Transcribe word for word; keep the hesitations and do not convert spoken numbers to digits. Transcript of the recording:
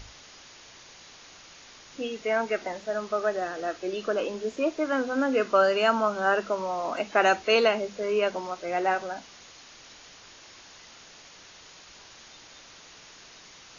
Sí, tengo que pensar un poco la, la película. Inclusive estoy pensando que podríamos dar como escarapelas este día, como regalarla.